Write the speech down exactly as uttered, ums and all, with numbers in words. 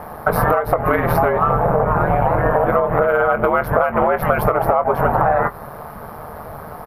There's some ways to, you know, uh, and the West and the Westminster establishment.